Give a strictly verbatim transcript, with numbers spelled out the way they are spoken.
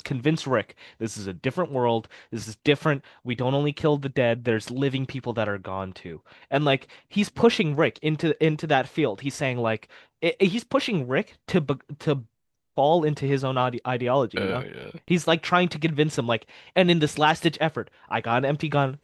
convince Rick this is a different world. This is different. We don't only kill the dead. There's living people that are gone too. And like he's pushing Rick into into that field. He's saying like it, he's pushing Rick to to fall into his own ide- ideology. You know? Oh, yeah. He's like trying to convince him like, and in this last ditch effort, I got an empty gun.